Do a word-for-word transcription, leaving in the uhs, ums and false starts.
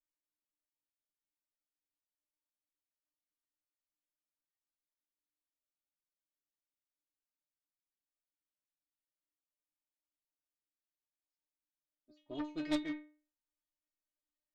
sports में cricket